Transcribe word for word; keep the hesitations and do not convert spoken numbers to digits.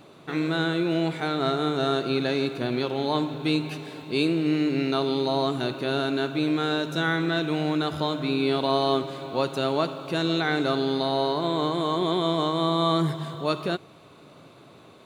ما يوحى إليك من ربك إن الله كان بما تعملون خبيرا وتوكل على الله وكفى